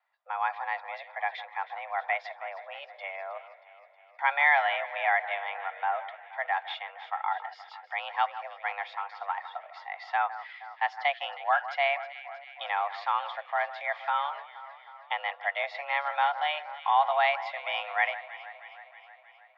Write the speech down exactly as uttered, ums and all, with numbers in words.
My wife and I's music production company, where basically we do, primarily we are doing remote production for artists, bringing, helping people bring their songs to life, is what we say. So that's taking work tape, you know, songs recorded to your phone, and then producing them remotely, all the way to being ready